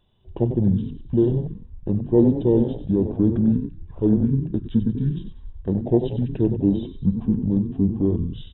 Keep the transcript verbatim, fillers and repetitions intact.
Companies plan and prioritize their graduate hiring activities and costly campus recruitment programs.